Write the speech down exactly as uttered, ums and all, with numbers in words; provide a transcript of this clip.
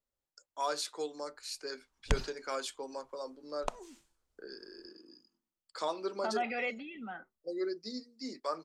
aşık olmak, işte platonik aşık olmak falan, bunlar e, kandırmaca. Sana göre değil mi? Bana göre değil değil. Ben